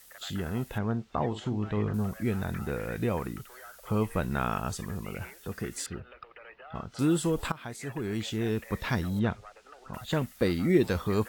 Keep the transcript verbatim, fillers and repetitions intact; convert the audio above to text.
西啊，因为台湾到处都有那种越南的料理，河粉啊什么什么的都可以吃啊，只是说它还是会有一些不太一样啊，像北越的河